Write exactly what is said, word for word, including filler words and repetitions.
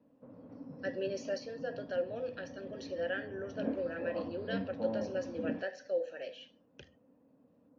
Administracions de tot el món estan considerant l'ús del programari lliure per totes les llibertats que ofereix.